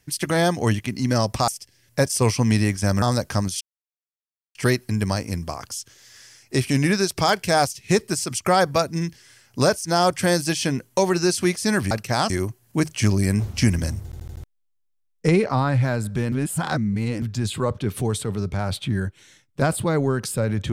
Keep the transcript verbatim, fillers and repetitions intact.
Instagram, or you can email post at Social Media Examiner. That comes straight into my inbox. If you're new to this podcast, hit the subscribe button. Let's now transition over to this week's interview podcast with Julian Juniman. A I has been a disruptive force over the past year. That's why we're excited to